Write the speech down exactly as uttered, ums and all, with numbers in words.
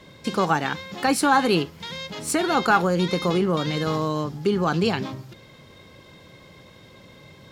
Ziko gara. Kaixo, Adri, zer daukago egiteko Bilbon edo Bilbo handian?